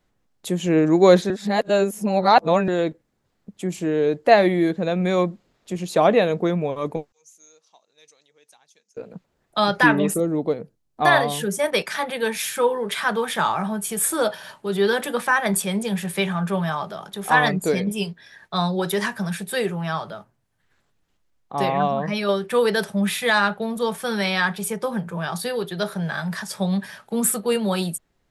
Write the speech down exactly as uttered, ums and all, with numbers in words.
就是如果是山的松花同是，就是待遇可能没有就是小一点的规模的公司好的那种，你会咋选择呢？呃，大公司。比如说，如果但啊，首先得看这个收入差多少，然后其次，我觉得这个发展前景是非常重要的。就发展前啊对景，嗯，我觉得它可能是最重要的。对，然后还啊有周围的同事啊、工作氛围啊，这些都很重要。所以我觉得很难看从公司规模以及